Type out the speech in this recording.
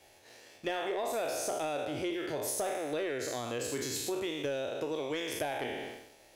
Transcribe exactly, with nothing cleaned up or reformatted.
Now, we also have a behavior called cycle layers on this, which is flipping the, the little wings back and